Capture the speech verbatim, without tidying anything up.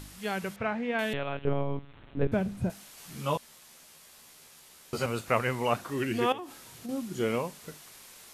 Já do Prahy a jela do Liberce. No. To jsem ve správném vlaku, když... No. Dobře, no. Tak